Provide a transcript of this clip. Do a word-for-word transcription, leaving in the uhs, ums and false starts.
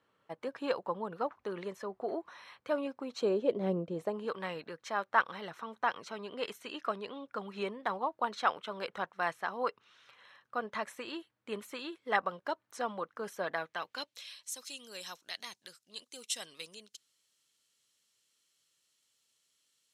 Tước hiệu có nguồn gốc từ Liên Xô cũ. Theo như quy chế hiện hành thì danh hiệu này được trao tặng hay là phong tặng cho những nghệ sĩ có những cống hiến đóng góp quan trọng cho nghệ thuật và xã hội. Còn thạc sĩ, tiến sĩ là bằng cấp do một cơ sở đào tạo cấp sau khi người học đã đạt được những tiêu chuẩn về nghiên cứu.